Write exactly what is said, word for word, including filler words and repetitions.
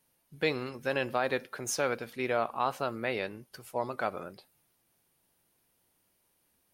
Byng then invited Conservative leader Arthur Meighen to form a government.